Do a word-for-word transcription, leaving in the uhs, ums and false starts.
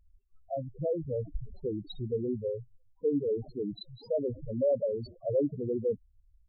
and Kansas Street to the river, Single Street, Seventh and Meadows, away to the river,